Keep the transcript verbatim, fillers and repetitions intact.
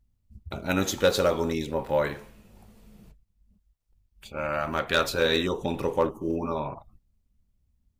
A noi ci piace l'agonismo poi. Cioè, a me piace io contro qualcuno.